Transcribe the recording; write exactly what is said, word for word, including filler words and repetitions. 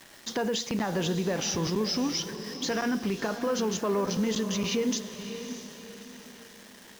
estar destinades a diversos usos, seran aplicables els valors més exigents